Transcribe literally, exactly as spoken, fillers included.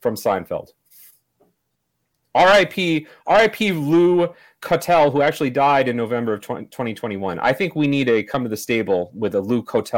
from Seinfeld. R I P R I P Lou Cotell, who actually died in November of twenty twenty-one. I think we need a come to the stable with a Lou Cotell